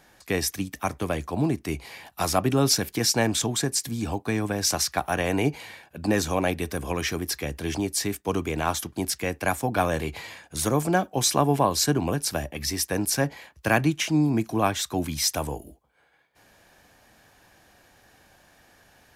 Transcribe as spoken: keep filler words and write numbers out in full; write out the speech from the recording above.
ke street artové komunity a zabydlel se v těsném sousedství hokejové Sazka arény. Dnes ho najdete v Holešovické tržnici v podobě nástupnické trafogalery. Zrovna oslavoval sedm let své existence tradiční mikulášskou výstavou.